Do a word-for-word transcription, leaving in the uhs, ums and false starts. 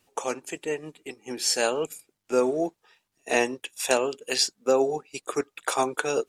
confident in himself, though, and felt as though he could conquer